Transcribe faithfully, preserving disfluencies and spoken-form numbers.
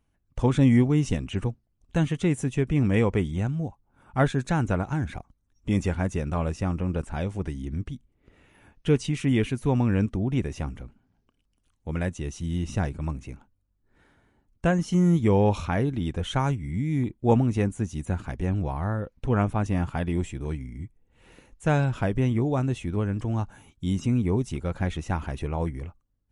投身于危险之中，但是这次却并没有被淹没，而是站在了岸上，并且还捡到了象征着财富的银币。这其实也是做梦人独立的象征。我们来解析下一个梦境了。担心有海里的鲨鱼，我梦见自己在海边玩，突然发现海里有许多鱼。在海边游玩的许多人中啊，已经有几个开始下海去捞鱼了。